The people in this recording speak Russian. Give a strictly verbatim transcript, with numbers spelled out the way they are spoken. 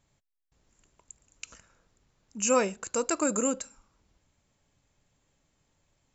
джой кто такой грут